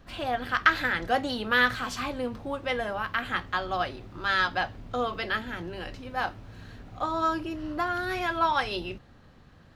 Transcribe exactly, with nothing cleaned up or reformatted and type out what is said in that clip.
โอเคนะคะอาหารก็ดีมากค่ะใช่ลืมพูดไปเลยว่าอาหารอร่อยมากแบบเออเป็นอาหารเหนือที่แบบเออกินได้อร่อย